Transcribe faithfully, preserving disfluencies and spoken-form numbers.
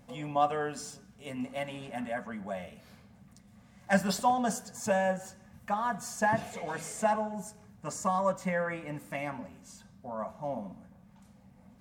you mothers in any and every way. As the psalmist says, God sets or settles the solitary in families or a home.